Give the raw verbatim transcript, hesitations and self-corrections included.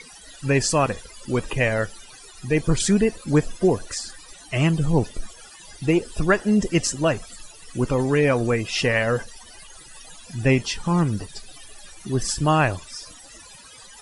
They sought it with care. They pursued it with forks and hope. They threatened its life with a railway share. They charmed it with smiles